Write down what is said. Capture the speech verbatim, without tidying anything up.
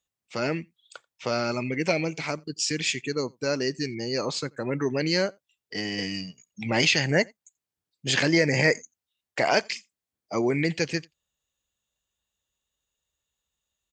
فاهم؟ فلما جيت عملت حبة سيرش كده وبتاع، لقيت إن هي أصلا كمان رومانيا آه، المعيشة هناك مش غالية نهائي كأكل، أو إن أنت تت...